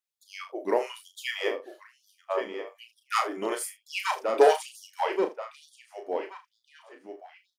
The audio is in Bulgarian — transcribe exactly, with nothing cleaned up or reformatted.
огромно значение, но не се в този двубой, в двубой,